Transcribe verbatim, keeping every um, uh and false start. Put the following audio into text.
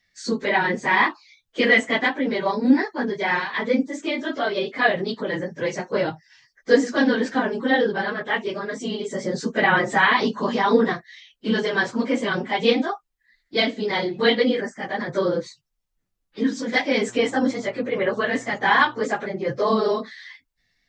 súper avanzada que rescata primero a una cuando ya adentro es que dentro todavía hay cavernícolas dentro de esa cueva. Entonces cuando los cavernícolas los van a matar, llega una civilización súper avanzada y coge a una y los demás como que se van cayendo y al final vuelven y rescatan a todos. Y resulta que es que esta muchacha que primero fue rescatada, pues aprendió todo,